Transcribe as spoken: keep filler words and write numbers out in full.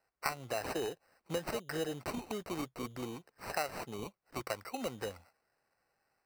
आं दासो मोनसे गोरोन्थि इउटिलिटि बिल चार्जनि रिफान्डखौ मोनदों।